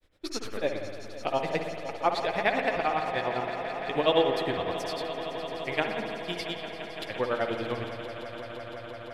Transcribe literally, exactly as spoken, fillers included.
Just a second. Uh, I, I, obviously, I haven't had hot in well over two months. I got P T where I was doing